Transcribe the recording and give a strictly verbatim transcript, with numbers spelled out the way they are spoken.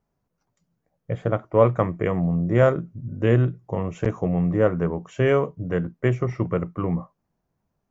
Es el actual campeón mundial del Consejo Mundial de Boxeo del peso superpluma.